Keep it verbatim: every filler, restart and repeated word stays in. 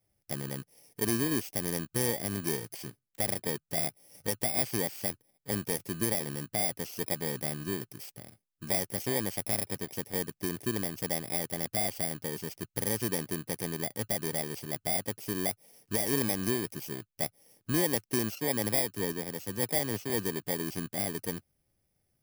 Ryhdistäminen P N G:ksi tarkoittaa, että asiassa on tehty virallinen päätös, joka voidaan julkistaa. Vaikka Suomessa tarkoitukset hoidettiin kylmän sodan aikana pääsääntöisesti presidentin tekemillä epävirallisilla päätöksillä ja ilman julkisuutta, myönnettiin Suomen valtiojohdossa jokainen suojelupoliisin päällikön